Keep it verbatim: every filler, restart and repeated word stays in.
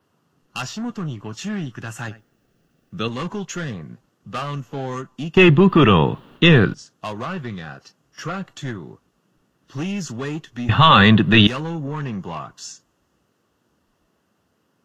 足元にご注意ください。The local train bound for Ikebukuro is arriving at track two. Please wait behind the yellow warning blocks.